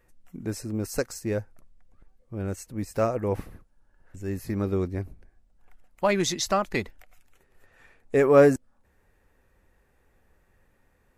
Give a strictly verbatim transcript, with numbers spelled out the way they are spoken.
This is my sixth year when I, we started off as the A C Midlothian. Why was it started? It was